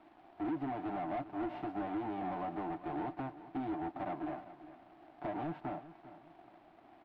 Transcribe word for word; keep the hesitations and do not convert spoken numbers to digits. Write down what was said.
видимо, виноват в исчезновении молодого пилота и его корабля. Конечно,